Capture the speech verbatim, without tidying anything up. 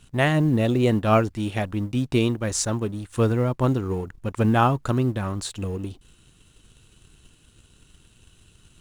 Nan, Nellie, and Dorothy had been detained by somebody further up on the road, but were now coming down slowly.